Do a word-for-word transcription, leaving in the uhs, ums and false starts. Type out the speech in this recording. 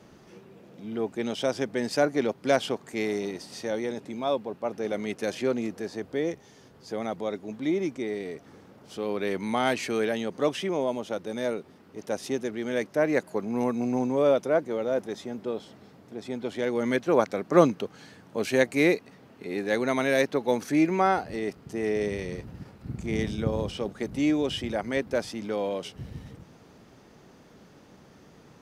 lo que nos hace pensar que los plazos que se habían estimado por parte de la Administración y de T C P se van a poder cumplir y que sobre mayo del año próximo vamos a tener estas siete primeras hectáreas con un, un nuevo atraque, que verdad de trescientos, trescientos y algo de metros va a estar pronto. O sea que eh, de alguna manera esto confirma este, que los objetivos y las metas y los